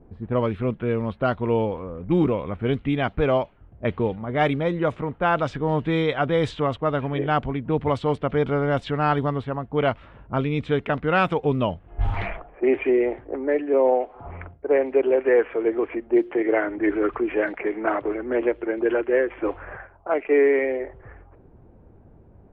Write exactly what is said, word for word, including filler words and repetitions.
si trova di fronte a un ostacolo eh, duro, la Fiorentina, però ecco, magari meglio affrontarla secondo te adesso la squadra come il Napoli dopo la sosta per le nazionali, quando siamo ancora all'inizio del campionato, o no? Sì, sì, è meglio prenderle adesso le cosiddette grandi, per cui c'è anche il Napoli, è meglio prenderle adesso, anche